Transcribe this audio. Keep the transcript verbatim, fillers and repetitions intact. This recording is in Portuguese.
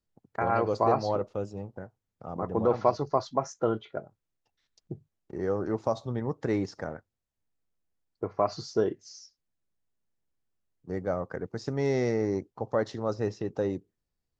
Então o Cara, eu negócio demora faço. pra fazer, hein, cara. Ah, mas Mas quando eu demora faço, muito. eu faço bastante, cara. Eu, eu faço no mínimo três, cara. Eu faço seis. Legal, cara. Depois você me compartilha umas receitas aí